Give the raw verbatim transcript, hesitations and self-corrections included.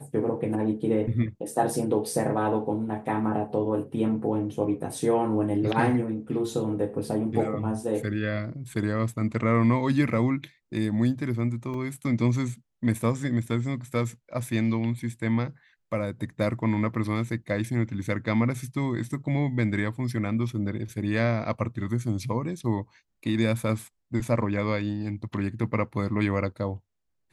Yo creo que nadie quiere Ujú, estar siendo observado con una cámara todo el tiempo en su habitación o en el ujú. baño, incluso donde pues hay un poco Claro, más de... sería, sería bastante raro, ¿no? Oye, Raúl, eh, muy interesante todo esto. Entonces, me estás, me estás diciendo que estás haciendo un sistema para detectar cuando una persona se cae sin utilizar cámaras. ¿Esto, esto cómo vendría funcionando? ¿Sendr- ¿Sería a partir de sensores o qué ideas has desarrollado ahí en tu proyecto para poderlo llevar a cabo?